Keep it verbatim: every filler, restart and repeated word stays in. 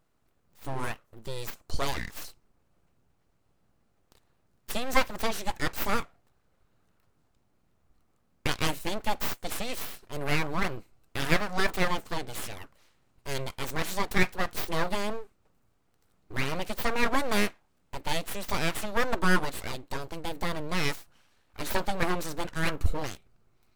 for these playoffs. Teams that can potentially get upset, I, I think it's the Chiefs in round one. I haven't loved how they've played this year. And as much as I talked about the snow game, Miami could somehow win that. If they choose to actually win the ball, which I don't think they've done enough, I still think Mahomes has been on point.